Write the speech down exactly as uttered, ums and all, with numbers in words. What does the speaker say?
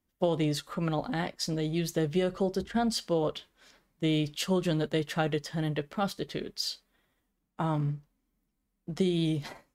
for these criminal acts, and they use their vehicle to transport the children that they tried to turn into prostitutes. Um, the